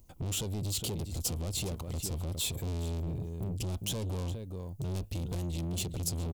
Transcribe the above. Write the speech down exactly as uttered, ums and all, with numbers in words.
Muszę wiedzieć, kiedy pracować, jak pracować, yy, dlaczego lepiej będzie mi się pracowało